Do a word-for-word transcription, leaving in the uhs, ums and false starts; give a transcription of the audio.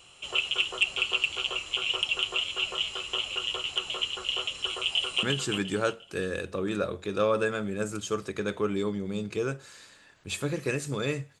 بيعملش فيديوهات آه، طويلة او كده، هو دايما بينزل شورت كده كل يوم يومين كده. مش فاكر كان اسمه ايه،